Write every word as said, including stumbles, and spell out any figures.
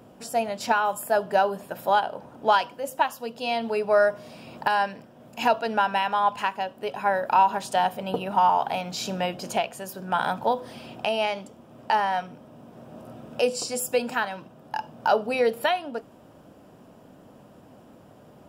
I've seen a child so go with the flow. Like this past weekend, we were um, helping my mama pack up the, her all her stuff in a U-Haul, and she moved to Texas with my uncle. And um, it's just been kind of a, a weird thing, but